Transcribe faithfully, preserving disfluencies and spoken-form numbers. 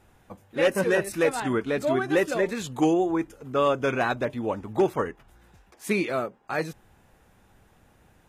Let's let's let's, let's do it. Let's go do it. Let's let's just go with the the rap that you want to. Go for it. See, uh, I just